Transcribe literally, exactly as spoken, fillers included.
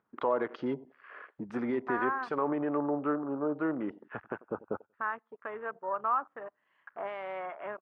escritório aqui e desliguei a T V, ah. porque senão o menino não, dormi, não ia dormir. Ah, que coisa boa. Nossa, é, é